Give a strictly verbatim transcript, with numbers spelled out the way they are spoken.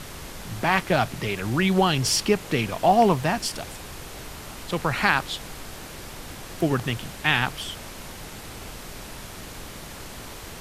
backup data, rewind, skip data, all of that stuff. So perhaps forward-thinking apps